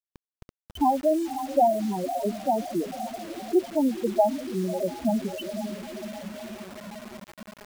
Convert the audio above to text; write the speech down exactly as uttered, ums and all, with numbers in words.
thousand Fahrenheit or Celsius. Which one is the best unit of temperature?